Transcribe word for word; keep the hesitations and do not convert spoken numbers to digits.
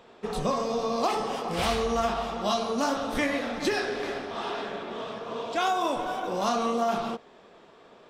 والله والله بخير جد والله